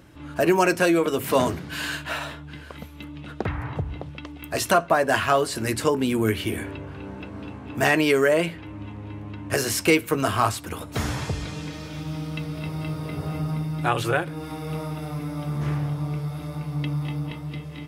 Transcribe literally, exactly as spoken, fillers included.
I didn't want to tell you over the phone. I stopped by the house and they told me you were here. Manny Array has escaped from the hospital. How's that?